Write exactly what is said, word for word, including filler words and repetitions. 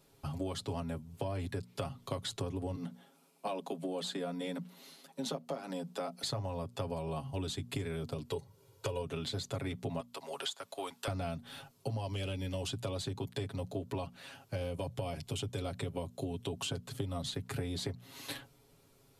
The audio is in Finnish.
vuosituhannen vaihdetta, kaksituhattaluvun alkuvuosia, niin en saa päähän, että samalla tavalla olisi kirjoiteltu taloudellisesta riippumattomuudesta kuin tänään. Omaa mieleeni nousi tällaisia kuin teknokupla, vapaaehtoiset eläkevakuutukset, finanssikriisi.